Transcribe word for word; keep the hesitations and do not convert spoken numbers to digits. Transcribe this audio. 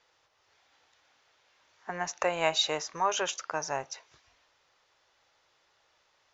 а настоящее сможешь сказать